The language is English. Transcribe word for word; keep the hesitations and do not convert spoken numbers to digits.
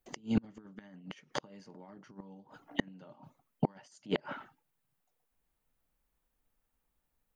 The theme of revenge plays a large role in the Oresteia.